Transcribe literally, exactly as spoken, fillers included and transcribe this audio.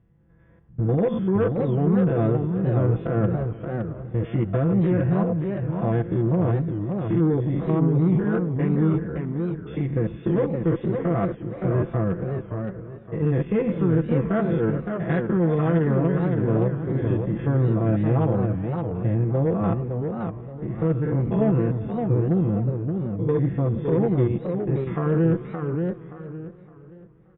Most women if she doesn't get help, or if you want, she will become weaker and weaker. She can look for support for this heart. In the case of the professor, after a while your own will is determined by knowledge and go up. Because the components of the woman will become so weak, it's harder, harder,